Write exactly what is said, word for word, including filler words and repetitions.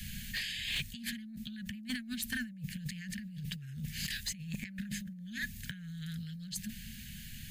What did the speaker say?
I farem la primera mostra de microteatre virtual. O sigui, hem reformulat eh, la nostra